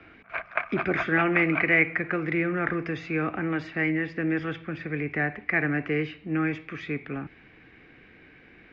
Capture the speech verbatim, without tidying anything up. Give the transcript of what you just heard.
I personalment crec que caldria una rotació en les feines de més responsabilitat que ara mateix no és possible.